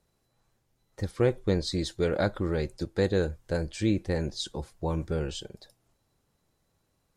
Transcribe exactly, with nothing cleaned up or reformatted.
The frequencies were accurate to better than three-tenths of one percent.